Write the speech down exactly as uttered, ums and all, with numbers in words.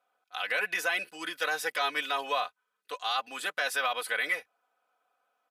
اگر ڈیزائن پوری طرح سے کامل نہ ہوا تو آپ مجھے پیسے واپس کریں گے؟